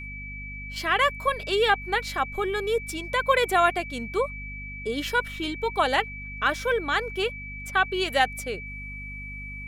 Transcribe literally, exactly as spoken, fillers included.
সারাক্ষণ এই আপনার সাফল্য নিয়ে চিন্তা করে যাওয়াটা কিন্তু এইসব শিল্পকলার আসল মানকে ছাপিয়ে যাচ্ছে।